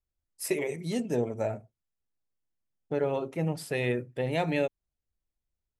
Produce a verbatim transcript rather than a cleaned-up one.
Se ve bien de verdad, pero que no sé, tenía miedo.